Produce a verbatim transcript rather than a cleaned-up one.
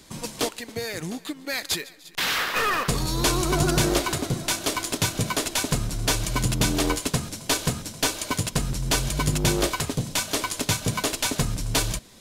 I'm a fucking man, who can match it?